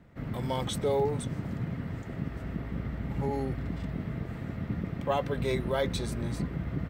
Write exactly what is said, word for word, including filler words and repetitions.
amongst those who propagate righteousness